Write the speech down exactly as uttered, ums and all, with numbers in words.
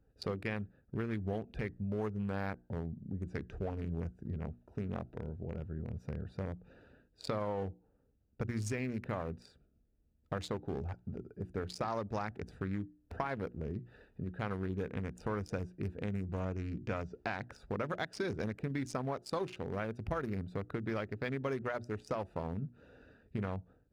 So again, really won't take more than that, or we could say twenty with, you know, cleanup or whatever you want to say, or setup. So, but these zany cards are so cool. If they're solid black, it's for you privately, and you kind of read it, and it sort of says, if anybody does X, whatever X is, and it can be somewhat social, right? It's a party game, so it could be like, if anybody grabs their cell phone, you know,